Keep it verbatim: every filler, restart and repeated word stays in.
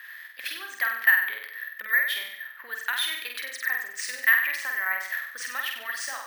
If he was dumbfounded, the merchant, who was ushered into his presence soon after sunrise, was much more so.